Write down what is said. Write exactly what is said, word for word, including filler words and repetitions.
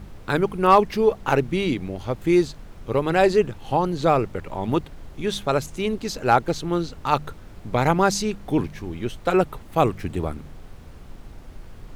امیُک ناو چھُ عربی محفِظ رومنایزڈ ہارن زال پٮ۪ٹھٕ آمُت یُس فلسطین کِس علاقس منٛز اکھ بارہماسی کُل چھُ یُس تلخ پھل چھُ دِوان۔